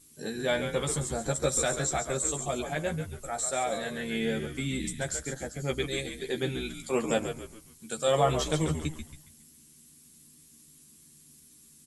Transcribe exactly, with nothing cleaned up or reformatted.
يعني انت مثلا هتفطر الساعه تسعة كده الصبح ولا حاجه، تفطر على الساعه يعني يبقى في سناكس كده خفيفه بين ايه بين الفطار والغدا. انت طبعا مش هتاكل كتير.